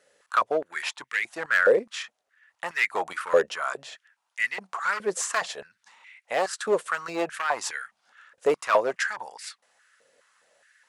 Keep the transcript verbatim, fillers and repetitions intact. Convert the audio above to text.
couple wish to break their marriage, and they go before a judge, and in private session, as to a friendly advisor, they tell their troubles.